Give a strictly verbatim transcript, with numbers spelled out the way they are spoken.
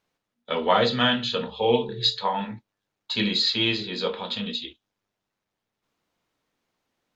A wise man shall hold his tongue till he sees his opportunity.